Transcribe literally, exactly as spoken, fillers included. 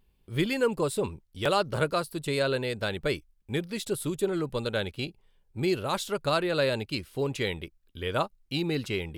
విలీనం కోసం ఎలా దరఖాస్తు చేయాలనే దానిపై నిర్దిష్ట సూచనలు పొందడానికి మీ రాష్ట్ర కార్యాలయానికి ఫోన్ చేయండి లేదా ఈమెయిల్ చేయండి.